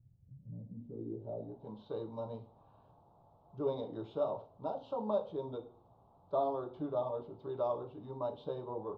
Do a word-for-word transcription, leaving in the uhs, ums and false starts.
And I can show you how you can save money doing it yourself. Not so much in the dollar, two dollars, or three dollars that you might save over